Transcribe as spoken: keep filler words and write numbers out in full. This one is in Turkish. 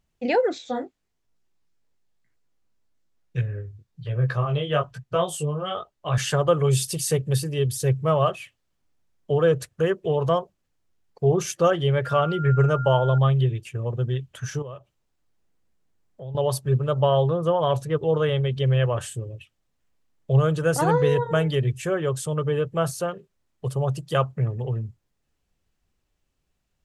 Biliyor musun? Ee, Yemekhaneyi yaptıktan sonra aşağıda lojistik sekmesi diye bir sekme var. Oraya tıklayıp oradan koğuşla yemekhaneyi birbirine bağlaman gerekiyor. Orada bir tuşu var. Onunla basıp birbirine bağladığın zaman artık hep orada yemek yemeye başlıyorlar. Onu önceden senin Aa, belirtmen gerekiyor. Yoksa onu belirtmezsen otomatik yapmıyor bu oyun.